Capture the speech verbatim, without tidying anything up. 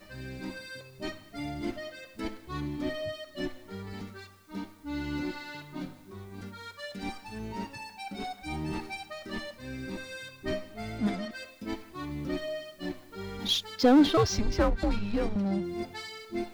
怎样说形象不一样呢？